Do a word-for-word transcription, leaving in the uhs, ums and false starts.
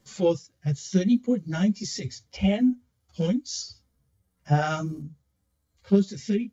fourth at thirty point nine six, ten points, um, close to thirty